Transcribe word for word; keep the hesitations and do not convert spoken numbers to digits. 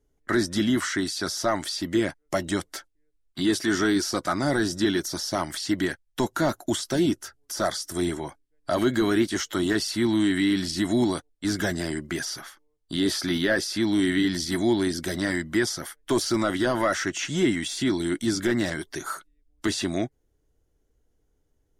разделившийся сам в себе падет. Если же и сатана разделится сам в себе, то как устоит царство его? А вы говорите, что я силою Веельзевула изгоняю бесов. Если я силою Веельзевула изгоняю бесов, то сыновья ваши чьею силою изгоняют их? Посему